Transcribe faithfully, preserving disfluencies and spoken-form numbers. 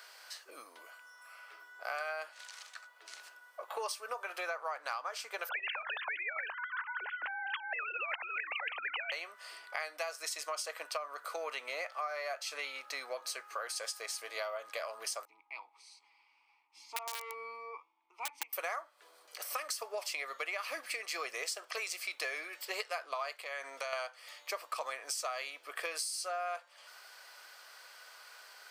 two. Uh, of course, we're not going to do that right now. I'm actually going to game, and as this is my second time recording it, I actually do want to process this video and get on with something else. So that's it for now. Thanks for watching, everybody. I hope you enjoy this, and please, if you do, to hit that like and uh, drop a comment and say, because uh,